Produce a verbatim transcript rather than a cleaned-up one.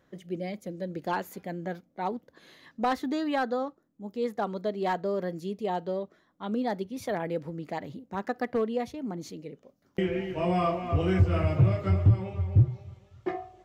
विनय, चंदन विकास, सिकंदर राउत, वासुदेव यादव, मुकेश दामोदर यादव, रंजीत यादव, अमीन आदि की सराहनीय भूमिका रही। भाका कटोरिया से मनीष सिंह की रिपोर्ट।